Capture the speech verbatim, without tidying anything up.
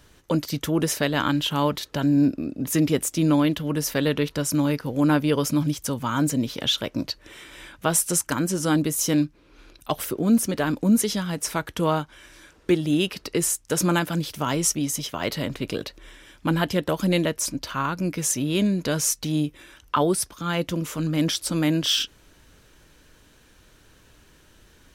und die Todesfälle anschaut, dann sind jetzt die neuen Todesfälle durch das neue Coronavirus noch nicht so wahnsinnig erschreckend. Was das Ganze so ein bisschen auch für uns mit einem Unsicherheitsfaktor belegt, ist, dass man einfach nicht weiß, wie es sich weiterentwickelt. Man hat ja doch in den letzten Tagen gesehen, dass die Ausbreitung von Mensch zu Mensch